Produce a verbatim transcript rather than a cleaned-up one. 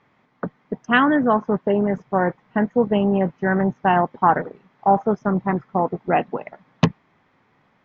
The town is also famous for its Pennsylvania German-style pottery, also sometimes called redware.